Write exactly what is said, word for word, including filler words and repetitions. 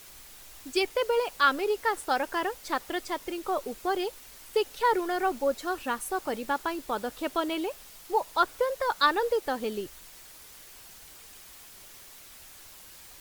ଯେତେବେଳେ ଆମେରିକା ସରକାର ଛାତ୍ରଛାତ୍ରୀଙ୍କ ଉପରେ ଶିକ୍ଷା ଋଣର ବୋଝ ହ୍ରାସ କରିବା ପାଇଁ ପଦକ୍ଷେପ ନେଲେ, ମୁଁ ଅତ୍ୟନ୍ତ ଆନନ୍ଦିତ ହେଲି।